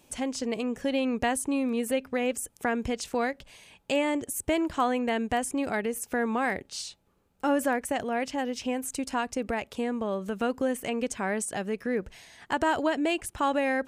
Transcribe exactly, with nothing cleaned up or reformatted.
attention, including Best New Music raves from Pitchfork and Spin calling them Best New Artists for March. Ozarks at Large had a chance to talk to Brett Campbell, the vocalist and guitarist of the group, about what makes Pallbearer